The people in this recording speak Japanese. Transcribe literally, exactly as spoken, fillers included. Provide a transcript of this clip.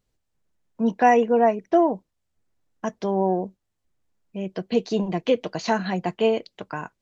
にかいぐらいと、あと、えっと、北京だけとか、上海だけとか、